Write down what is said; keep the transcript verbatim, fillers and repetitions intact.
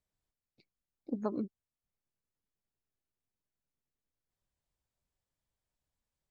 Va-